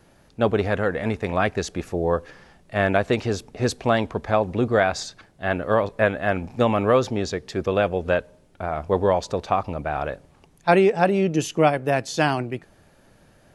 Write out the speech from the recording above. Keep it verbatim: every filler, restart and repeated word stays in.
Nobody had heard anything like this before, and I think his his playing propelled bluegrass and Earl, and, and Bill Monroe's music to the level that uh, where we're all still talking about it. How do you how do you describe that sound? Because